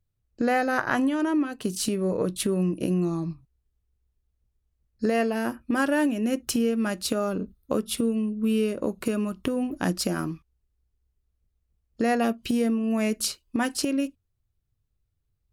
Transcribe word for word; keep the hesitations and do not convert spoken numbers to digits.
Lela anyona ma kicibo ocung i ngom. Lela ma rangine tye macol ocung wiye okemo tung acam. Lela pyem ngwec ma cilik.